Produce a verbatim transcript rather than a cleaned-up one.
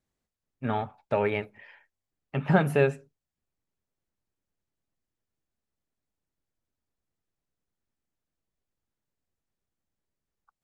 No, todo bien. Entonces,